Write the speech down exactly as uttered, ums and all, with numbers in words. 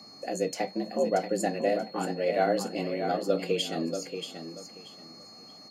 as a technical, as a technical representative, representative on radars in remote locations. locations.